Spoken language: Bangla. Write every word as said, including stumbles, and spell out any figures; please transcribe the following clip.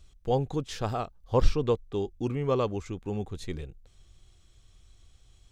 পঙ্কজ সাহা, হর্ষ দত্ত, উর্মিমালা বসু প্রমুখ ছিলেন।